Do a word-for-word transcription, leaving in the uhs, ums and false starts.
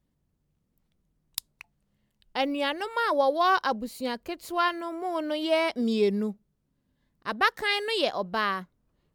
Anuanom a wɔwɔ abusua ketewa no mu no yɛ mmienu. Abakan no yɛ ɔbaa.